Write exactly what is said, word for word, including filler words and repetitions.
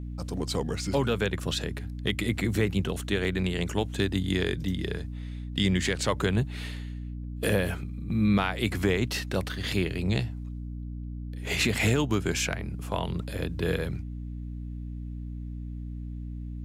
Om het zo maar eens te oh, dat weet ik wel zeker. Ik, ik weet niet of de redenering klopt die, die, die, die je nu zegt zou kunnen. Uh, maar ik weet dat regeringen zich heel bewust zijn van uh, de